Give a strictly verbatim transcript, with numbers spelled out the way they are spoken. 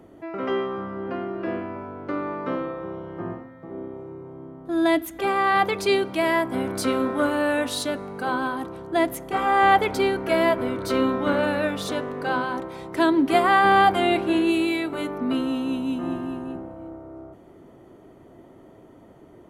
Let's gather together to worship God. Let's gather together to worship God. Come gather here with me.